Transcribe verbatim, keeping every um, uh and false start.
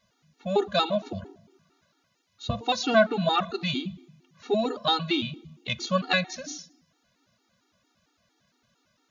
four comma four. So first we have to mark the four on the x one axis